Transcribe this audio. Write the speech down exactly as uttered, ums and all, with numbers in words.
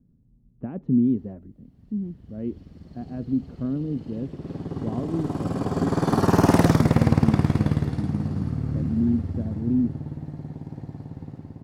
That to me is everything, mm-hmm. right? As we currently exist, quality of life that needs to at least